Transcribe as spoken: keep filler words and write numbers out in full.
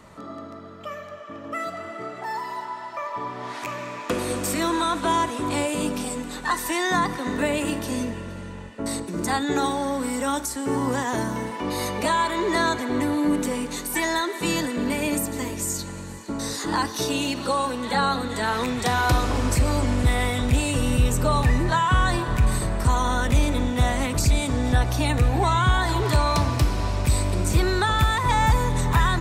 Feel my body aching, I feel like I'm breaking, and I know it all too well. Got another new day, still I'm feeling misplaced. I keep going down, down, down. Too many years going by, caught in an action I can't rewind. Oh, and in my head I'm